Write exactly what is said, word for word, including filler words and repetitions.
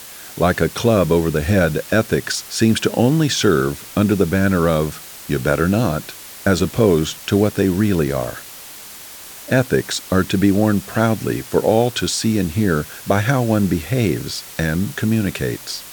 Like a club over the head, ethics seems to only serve under the banner of, you better not, as opposed to what they really are. Ethics are to be worn proudly for all to see and hear by how one behaves and communicates.